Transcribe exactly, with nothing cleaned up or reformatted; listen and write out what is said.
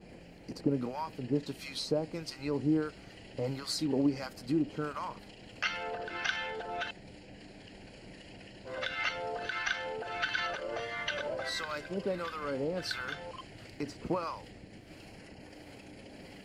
It's going to go off in just a few seconds, and you'll hear, and you'll see what we have to do to turn it off. So I think I know the right answer. It's twelve.